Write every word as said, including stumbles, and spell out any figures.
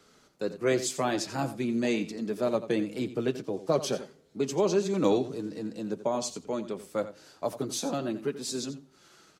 that great strides have been made in developing a political culture, which was, as you know, in, in, in the past a point of, uh, of concern and criticism.